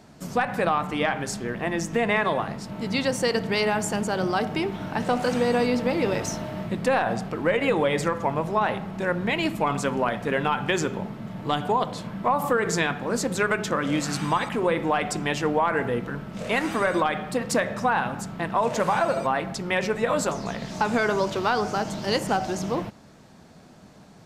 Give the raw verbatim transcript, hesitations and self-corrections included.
reflected off the atmosphere and is then analyzed. Did you just say that radar sends out a light beam? I thought that radar used radio waves. It does, but radio waves are a form of light. There are many forms of light that are not visible. Like what? Well, for example, this observatory uses microwave light to measure water vapor, infrared light to detect clouds, and ultraviolet light to measure the ozone layer. I've heard of ultraviolet light, and it's not visible.